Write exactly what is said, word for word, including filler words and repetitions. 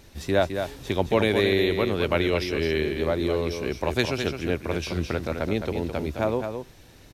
Se compone de, bueno, de varios, eh, de varios eh, procesos. El primer proceso es un pretratamiento con un tamizado.